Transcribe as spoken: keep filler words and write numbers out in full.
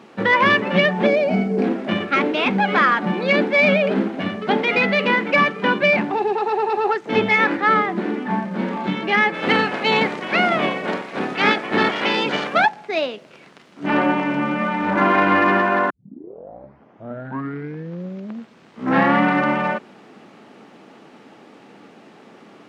The music, and it's about music, but the music has got to be, oh, sweet and hot. Got to be sweet, got to be schmutzig.